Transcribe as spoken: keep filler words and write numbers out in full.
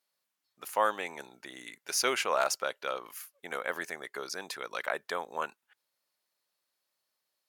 the farming and the the social aspect of, you know, everything that goes into it. Like, I don't want